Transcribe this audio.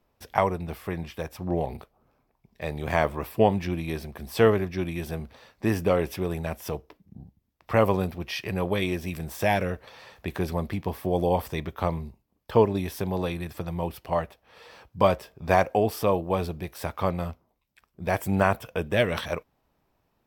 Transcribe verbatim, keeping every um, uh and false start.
out in the fringe that's wrong. And you have Reform Judaism, Conservative Judaism. This dar, it's really not so prevalent, which in a way is even sadder, because when people fall off, they become totally assimilated for the most part. But that also was a big sakana. That's not a derech at all.